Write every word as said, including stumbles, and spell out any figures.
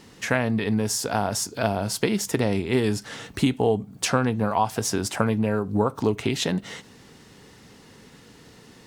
trend in this uh, uh, space today is people turning their offices, turning their work location